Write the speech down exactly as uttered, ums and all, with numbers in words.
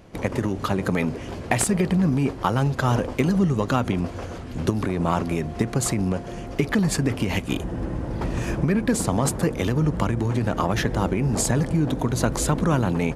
ඇතිරු කලිකමෙන් ඇස ගැටෙන මේ අලංකාර එළවලු වගාබිම් දුම්රිය මාර්ගයේ දෙපසින්ම එක ලෙස දැකිය හැකියි. මෙරට සමස්ත එළවලු පරිභෝජන අවශ්‍යතාවෙන් සැලකිය යුතු කොටසක් සපුරාලන්නේ